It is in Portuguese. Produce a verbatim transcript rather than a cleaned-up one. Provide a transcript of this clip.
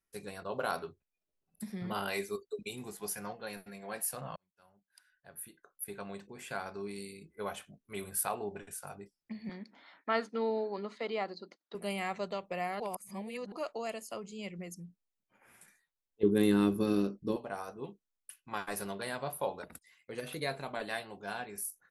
você ganha dobrado. Uhum. Mas os domingos você não ganha nenhum adicional. Então, é, fica, fica muito puxado e eu acho meio insalubre, sabe? Uhum. Mas no, no feriado, tu, tu ganhava dobrado ou, ou era só o dinheiro mesmo? Eu ganhava dobrado, mas eu não ganhava folga. Eu já cheguei a trabalhar em lugares